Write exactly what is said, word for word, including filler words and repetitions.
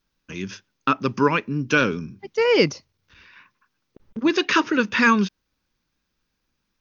at the Brighton Dome. I did. With a couple of pounds